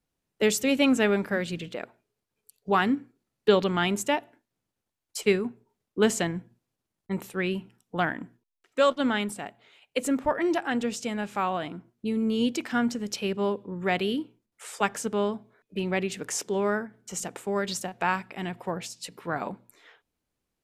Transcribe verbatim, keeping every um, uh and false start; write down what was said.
There's three things I would encourage you to do. One, build a mindset. Two, listen. And three, learn. Build a mindset. It's important to understand the following. You need to come to the table ready, flexible, being ready to explore, to step forward, to step back, and of course, to grow.